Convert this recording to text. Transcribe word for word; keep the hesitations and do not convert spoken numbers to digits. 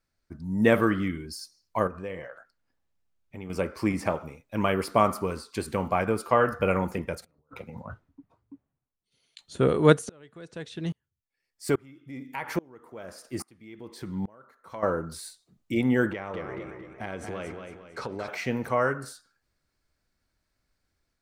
would never use are there. And he was like, please help me. And my response was, just don't buy those cards, but I don't think that's going to work anymore. So what's the request actually? So he, the actual request is to be able to mark cards in your gallery as like, like collection cards.